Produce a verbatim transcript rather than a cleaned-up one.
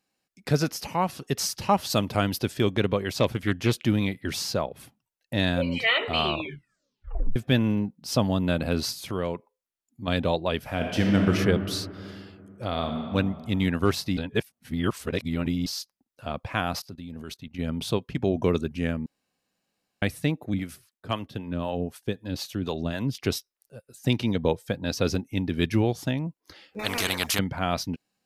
because it's tough. It's tough sometimes to feel good about yourself if you're just doing it yourself. And it can be. Um, I've been someone that has throughout my adult life had gym memberships. Um, when in university, and if you're for the uni, uh, past the university gym, so people will go to the gym. I think we've come to know fitness through the lens, just thinking about fitness as an individual thing, and getting a gym pass and